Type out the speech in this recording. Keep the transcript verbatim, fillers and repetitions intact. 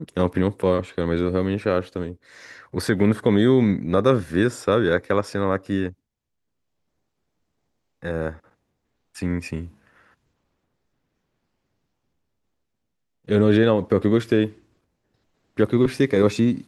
É uma opinião forte, cara, mas eu realmente acho também. O segundo ficou meio nada a ver, sabe? É aquela cena lá que. É, sim, sim. Eu não odiei, não. Pior que eu gostei. Pior que eu gostei, cara. Eu achei.